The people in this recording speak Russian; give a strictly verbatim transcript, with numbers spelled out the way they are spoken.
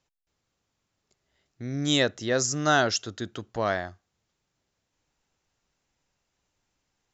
нет я знаю что ты тупая